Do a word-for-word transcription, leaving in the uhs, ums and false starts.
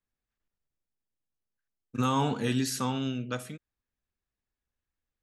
Não, eles são da Finlândia.